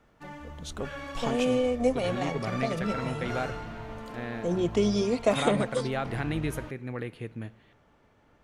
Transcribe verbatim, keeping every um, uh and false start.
Let's go punch him. Nếu mà em làm भरने के चक्कर में कई बार खराब मटर भी आप ध्यान नहीं दे सकते इतने बड़े खेत में।